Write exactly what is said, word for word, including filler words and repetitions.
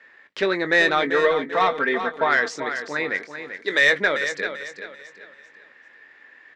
Killing a man on your own property requires some explaining. You may have noticed it.